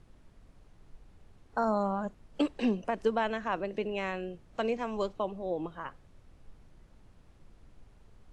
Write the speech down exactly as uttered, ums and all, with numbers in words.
เอ่อปัจจุบันนะคะมันเป็นงานตอนนี้ทำ work from home อะค่ะ